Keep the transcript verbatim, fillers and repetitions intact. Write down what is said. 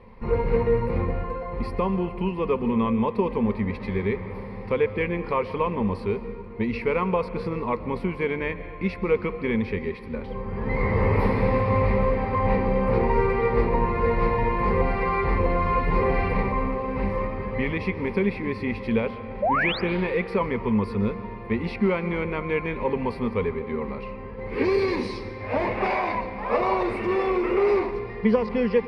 İstanbul Tuzla'da bulunan Mata Otomotiv işçileri, taleplerinin karşılanmaması ve işveren baskısının artması üzerine iş bırakıp direnişe geçtiler. Birleşik Metal İş üyesi işçiler, ücretlerine ek zam yapılmasını ve iş güvenliği önlemlerinin alınmasını talep ediyorlar. İş, ekmek, özgürlük! Biz asgari ücret